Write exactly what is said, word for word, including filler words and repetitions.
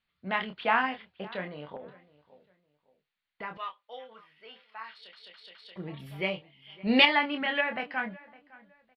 Marie-Pierre est un héros. D'avoir osé faire ce que je disais. Mélanie Miller avec un